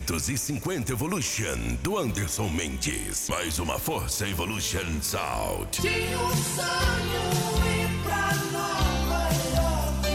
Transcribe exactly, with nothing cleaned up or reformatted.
duzentos e cinquenta Evolution, do Anderson Mendes. Mais uma força Evolution Sound. Tinha um sonho ir pra Nova York.